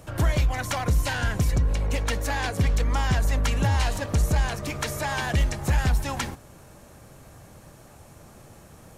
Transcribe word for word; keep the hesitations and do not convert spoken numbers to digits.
Pray when I saw the signs. Hypnotized, victimized, empty lies, emphasized, kicked aside in the time. Still we